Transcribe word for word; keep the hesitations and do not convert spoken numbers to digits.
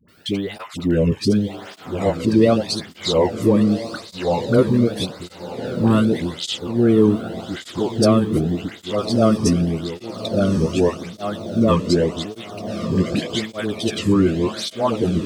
So you have to be honest, and you have to be honest with yourself when you're making it, when it's real difficult, no, no, no, no, no, it's just real, it's